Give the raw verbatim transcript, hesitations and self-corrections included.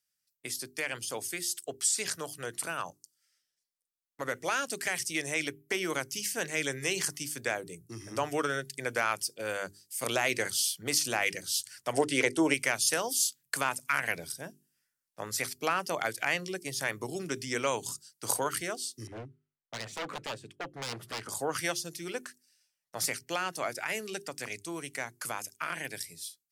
is de term sofist op zich nog neutraal. Maar bij Plato krijgt hij een hele pejoratieve, een hele negatieve duiding. Mm-hmm. En dan worden het inderdaad uh, verleiders, misleiders. Dan wordt die retorica zelfs kwaadaardig. Hè? Dan zegt Plato uiteindelijk in zijn beroemde dialoog de Gorgias, mm-hmm. waarin Socrates het opneemt tegen Gorgias natuurlijk. Dan zegt Plato uiteindelijk dat de retorica kwaadaardig is.